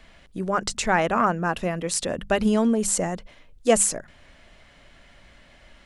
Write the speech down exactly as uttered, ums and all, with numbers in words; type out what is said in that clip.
You want to try it on, Matvei understood, but he only said, "Yes, sir."